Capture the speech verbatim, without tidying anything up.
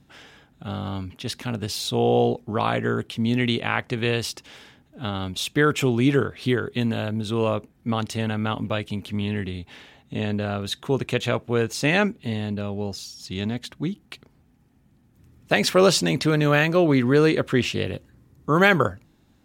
um, just kind of this soul rider, community activist, um, spiritual leader here in the Missoula, Montana mountain biking community. And uh, it was cool to catch up with Sam, and uh, we'll see you next week. Thanks for listening to A New Angle. We really appreciate it. Remember,